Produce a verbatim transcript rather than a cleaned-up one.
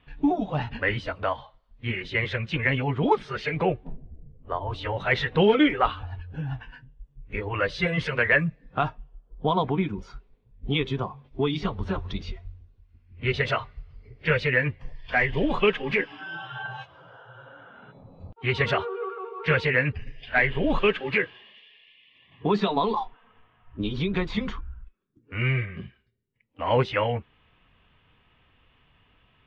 误会。没想到叶先生竟然有如此神功，老朽还是多虑了。丢了先生的人，哎，王老不必如此。你也知道，我一向不在乎这些。叶先生，这些人该如何处置？叶先生，这些人该如何处置？我想王老，你应该清楚。嗯，老朽。